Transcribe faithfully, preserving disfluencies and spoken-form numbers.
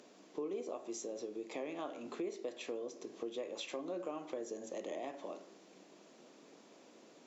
Police officers will be carrying out increased patrols to project a stronger ground presence at the airport.